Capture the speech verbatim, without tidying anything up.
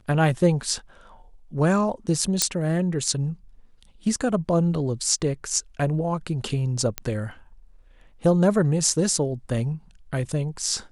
And I thinks, well, this Mister Anderson, he's got a bundle of sticks and walking canes up there. He'll never miss this old thing, I thinks.